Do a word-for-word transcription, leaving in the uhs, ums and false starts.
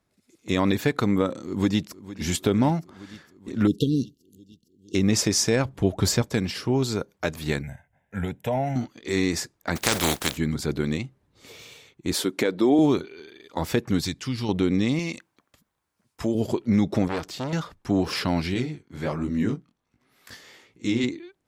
Et en effet, comme vous dites justement, le temps est nécessaire pour que certaines choses adviennent. Le temps est un cadeau que Dieu nous a donné. Et ce cadeau, en fait, nous est toujours donné pour nous convertir, pour changer vers le mieux. Et